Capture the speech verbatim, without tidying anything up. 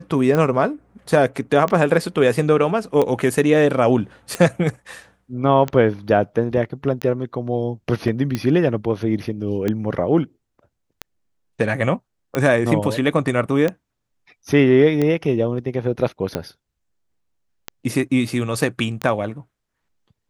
tu vida normal? O sea, ¿que te vas a pasar el resto de tu vida haciendo bromas? ¿O, o qué sería de Raúl? O sea, No, pues ya tendría que plantearme como, pues siendo invisible ya no puedo seguir siendo el mismo Raúl. ¿será que no? O sea, ¿es No. imposible continuar tu vida? Sí, yo diría diría que ya uno tiene que hacer otras cosas. ¿Y si, y si uno se pinta o algo?